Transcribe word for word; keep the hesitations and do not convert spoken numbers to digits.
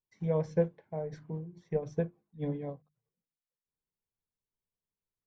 Syosset High School, Syosset, New York.